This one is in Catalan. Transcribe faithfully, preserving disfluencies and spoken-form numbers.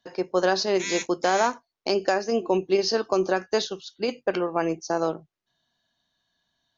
que podrà ser executada en cas d'incomplir-se el contracte subscrit per l'urbanitzador.